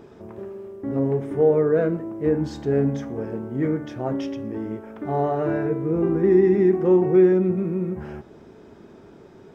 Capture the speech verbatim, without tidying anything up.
Though for an instant when you touched me, I believed the whim